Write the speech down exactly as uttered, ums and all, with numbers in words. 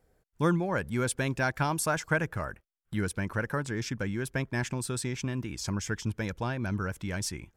Learn more at usbank.com slash credit card. U S Bank credit cards are issued by U S Bank National Association N D. Some restrictions may apply. Member F D I C.